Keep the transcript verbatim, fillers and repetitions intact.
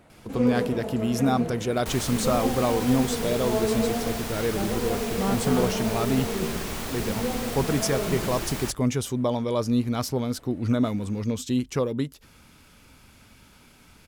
Potom nejaký taký význam, takže radšej som sa ubral inou sférou, kde som si chcel tú kariéru vybudovať. Keď som bol ešte mladý, viete, po tridsiatke chlapci, keď skončia s futbalom, veľa z nich na Slovensku už nemajú moc možností, čo robiť.